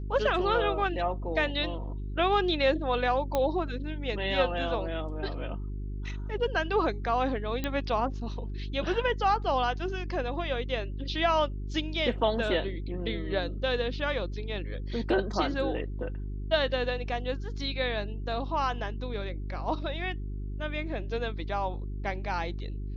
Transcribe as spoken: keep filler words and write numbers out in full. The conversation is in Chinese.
我想说，如果你感觉、嗯，如果你连什么辽国或者是缅甸这种，没有没有没有没有，哎、欸，这难度很高哎、欸，很容易就被抓走，也不是被抓走啦，就是可能会有一点需要经验的旅旅人，对对，需要有经验的人，跟团之类的。对对对，你感觉自己一个人的话难度有点高，因为那边可能真的比较尴尬一点。